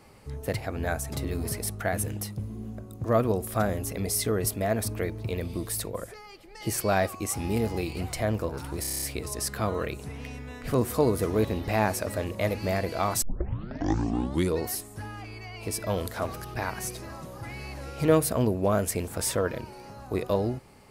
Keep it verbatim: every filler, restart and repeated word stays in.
that have nothing to do with his present. Rodwell finds a mysterious manuscript in a bookstore. His life is immediately entangled with his discovery. He will follow the written path of an enigmatic author who reveals his own complex past. He knows only one thing for certain: we all